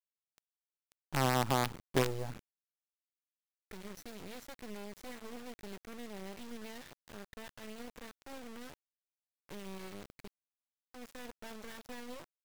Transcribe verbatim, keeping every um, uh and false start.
Ajá, sí, ya. Pero sí, y eso que me decías vos de que le ponen en harina, acá hay otra forma eh, que puede usar pan rallado